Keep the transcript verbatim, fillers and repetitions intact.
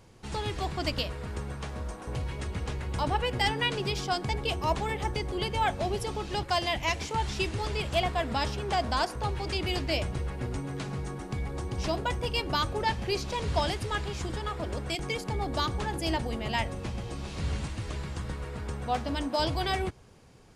দলের পক্ষ থেকে অভাবের তাড়নায় নিজের সন্তানকে অপরের হাতে তুলে দেওয়ার অভিযোগ উঠল কালনার একশো আট শিব মন্দির এলাকার বাসিন্দা দাস দম্পতির বিরুদ্ধে। সোমবার থেকে বাঁকুড়া খ্রিস্টান কলেজ মাঠে সূচনা হলো তেত্রিশতম বাঁকুড়া জেলা বইমেলার। বর্তমান বলগোনা